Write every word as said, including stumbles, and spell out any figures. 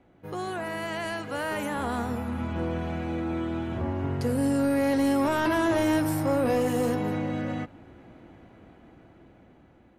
Forever young. Do you really wanna live forever?